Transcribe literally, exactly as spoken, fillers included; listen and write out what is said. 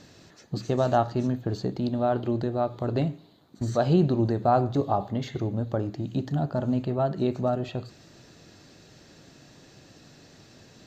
उसके बाद आखिर में फिर से तीन बार दुरूद पाक पढ़ दें, वही दुरूद पाक जो आपने शुरू में पढ़ी थी। इतना करने के बाद एक बार शख्स